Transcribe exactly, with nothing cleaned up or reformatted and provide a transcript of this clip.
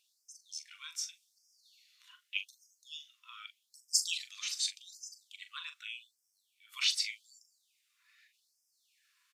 Скрывается. Сколько того, что все понимали, это ваш тип.